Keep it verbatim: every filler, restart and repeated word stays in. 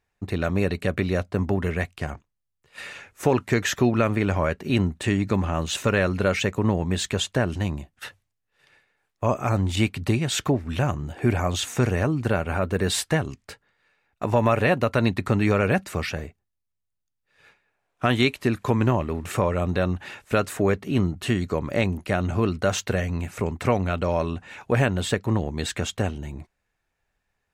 till Amerikabiljetten borde räcka. Folkhögskolan ville ha ett intyg om hans föräldrars ekonomiska ställning. Vad angick det skolan, hur hans föräldrar hade det ställt? Var man rädd att han inte kunde göra rätt för sig? Han gick till kommunalordföranden för att få ett intyg om änkan Hulda Sträng från Trångadal och hennes ekonomiska ställning.